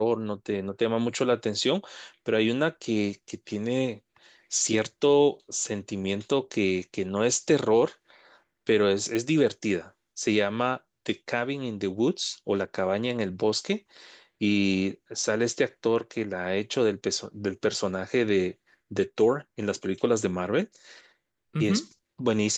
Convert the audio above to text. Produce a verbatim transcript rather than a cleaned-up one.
no te, no te llama mucho la atención, pero hay una que, que tiene cierto sentimiento que, que no es terror, pero es, es divertida. Se llama The Cabin in the Woods o La cabaña en el bosque y sale este actor que la ha hecho del, peso- del personaje de, de Thor en las películas de Marvel y Ujú. es buenísima.